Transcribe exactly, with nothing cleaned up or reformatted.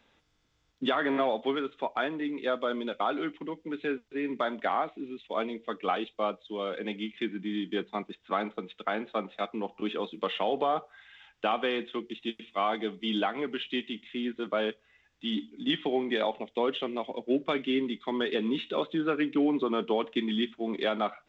Ja, genau, obwohl wir das vor allen Dingen eher bei Mineralölprodukten bisher sehen. Beim Gas ist es vor allen Dingen vergleichbar zur Energiekrise, die wir zweitausendzweiundzwanzig, dreizehntlich hatten, noch durchaus überschaubar. Da wäre jetzt wirklich die Frage, wie lange besteht die Krise, weil die Lieferungen, die auch nach Deutschland, nach Europa gehen, die kommen ja eher nicht aus dieser Region, sondern dort gehen die Lieferungen eher nach